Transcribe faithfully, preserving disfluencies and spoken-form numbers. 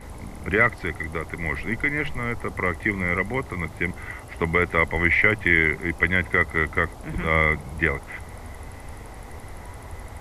реакция, когда ты можешь. И, конечно, это проактивная работа над тем, чтобы это оповещать и, и понять, как, как uh-huh. делать.